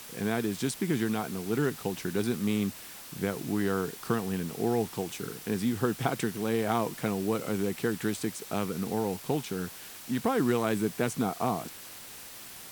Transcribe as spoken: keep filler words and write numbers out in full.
And that is, just because you're not in a literate culture doesn't mean that we are currently in an oral culture. And as you heard Patrick lay out kind of what are the characteristics of an oral culture, you probably realize that that's not us.